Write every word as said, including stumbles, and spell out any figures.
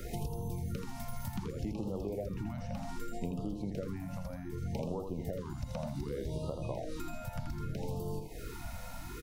But keeping the lid on tuition, increasing financial aid, and working hard to find ways to cut costs.